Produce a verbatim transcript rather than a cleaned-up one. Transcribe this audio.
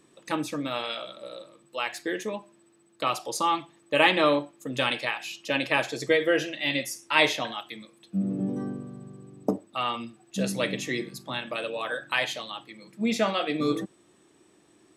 comes from a black spiritual gospel song that I know from Johnny Cash. Johnny Cash does a great version, and it's I Shall Not Be Moved. Um, just like a tree that's planted by the water, I shall not be moved. We shall not be moved.